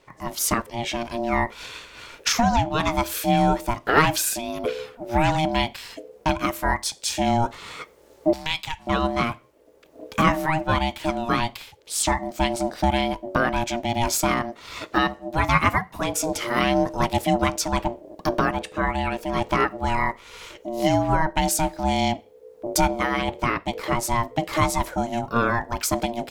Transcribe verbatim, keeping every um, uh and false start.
of South Asia, and you're truly one of the few that I've seen really make an effort to make it known that everybody can like certain things, including bondage and B D S M. Um, were there ever points in time, like if you went to like a, a bondage party or anything like that, where you were basically denied that because of because of who you are, like something you